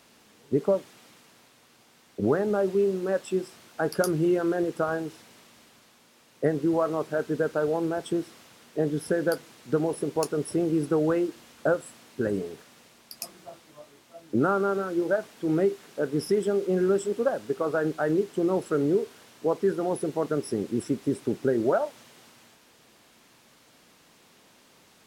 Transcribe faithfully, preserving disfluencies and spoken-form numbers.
Because when I win matches, I come here many times, and you are not happy that I won matches, and you say that the most important thing is the way of playing. No, no, no, you have to make a decision in relation to that, because I, I need to know from you what is the most important thing. If it is to play well,